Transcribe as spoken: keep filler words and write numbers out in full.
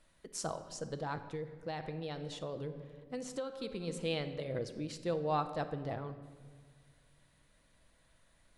"It's so," said the doctor, clapping me on the shoulder, and still keeping his hand there as we still walked up and down.